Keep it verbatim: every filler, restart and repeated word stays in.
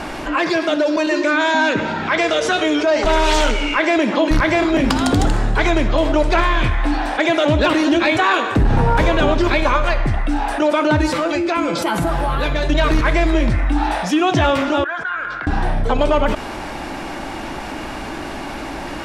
Anh em ta đồng minh lên ca, anh em ta sát mình đây, anh em mình không, anh em mình, anh em mình không đột ca, anh em ta muốn làm đi những anh ta, anh em nào muốn chụp anh thắng đấy, đồ bằng là đi chơi mình căng, làm cái từ nhau anh em mình, gì nó chẳng, thằng mà mà